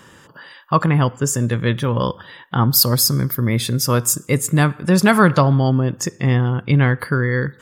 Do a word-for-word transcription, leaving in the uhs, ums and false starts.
How can I help this individual um, source some information? So it's it's never there's never a dull moment uh, in our career.